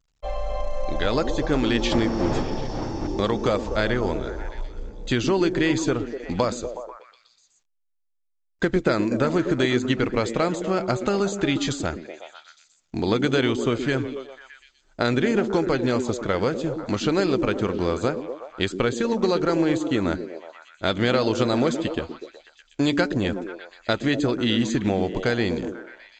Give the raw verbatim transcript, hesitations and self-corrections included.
Галактика Млечный Путь. Рукав Ориона. Тяжелый крейсер Басов. Капитан, до выхода из гиперпространства осталось три часа. Благодарю, Софья. Андрей рывком поднялся с кровати, машинально протер глаза и спросил у голограммы Искина: «Адмирал уже на мостике?» «Никак нет», — ответил ИИ седьмого поколения.